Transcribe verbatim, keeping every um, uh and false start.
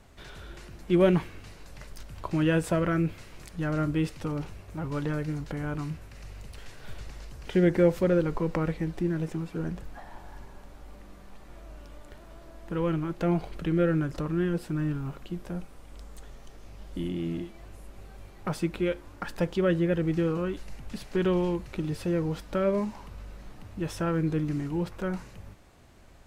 Y bueno, como ya sabrán, ya habrán visto la goleada que me pegaron. River quedó fuera de la Copa Argentina, lastimosamente. Pero bueno, estamos primero en el torneo, ese nadie nos quita. Y así que hasta aquí va a llegar el video de hoy. Espero que les haya gustado. Ya saben, denle me gusta.